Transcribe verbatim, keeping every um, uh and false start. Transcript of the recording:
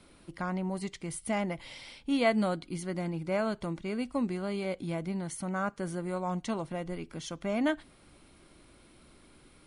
i muzičke scene i jedno od izvedenih dela tom prilikom bila je jedina sonata za violončelo Frederika Chopina.